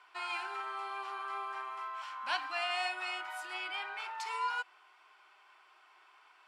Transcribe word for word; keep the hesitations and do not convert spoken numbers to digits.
But where it's leading me to